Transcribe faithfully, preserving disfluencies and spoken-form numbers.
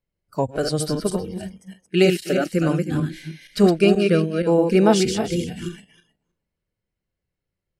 Koppen som stod på golvet. Lyfte den till mamma. Tog en klunk och grimaserade.